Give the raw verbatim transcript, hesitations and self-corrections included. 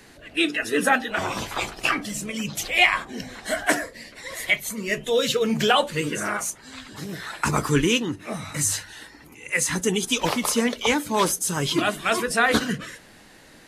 Gebt ganz viel Sand in... Oh, verdammtes Militär! Fetzen hier durch, unglaublich ist das. Aber Kollegen, es, es hatte nicht die offiziellen Air Force-Zeichen. Was, was für Zeichen?